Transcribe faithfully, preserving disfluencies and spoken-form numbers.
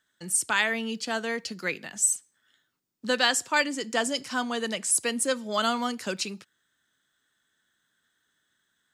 inspiring each other to greatness. The best part is it doesn't come with an expensive one-on-one coaching